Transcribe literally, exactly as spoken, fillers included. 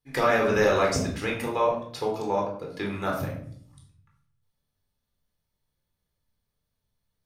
The guy over there likes to drink a lot, talk a lot, but do nothing.